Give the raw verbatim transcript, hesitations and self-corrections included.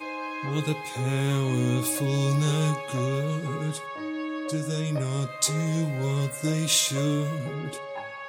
Are the powerful no good? Do they not do what they should?